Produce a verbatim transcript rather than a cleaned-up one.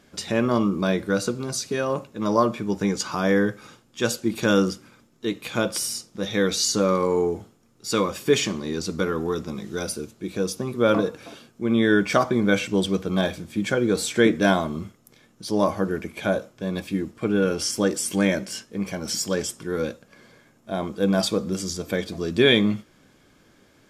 ten on my aggressiveness scale, and a lot of people think it's higher just because it cuts the hair so so efficiently is a better word than aggressive. Because think about it, when you're chopping vegetables with a knife, if you try to go straight down, it's a lot harder to cut than if you put a slight slant and kind of slice through it. Um, and that's what this is effectively doing.